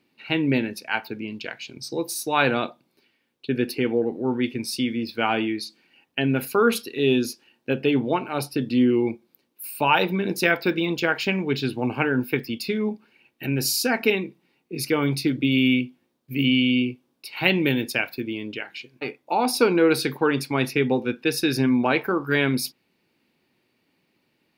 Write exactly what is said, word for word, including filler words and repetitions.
ten minutes after the injection. So let's slide up to the table where we can see these values. And the first is that they want us to do five minutes after the injection, which is one hundred fifty-two. And the second is going to be the ten minutes after the injection. I also notice, according to my table, that this is in micrograms.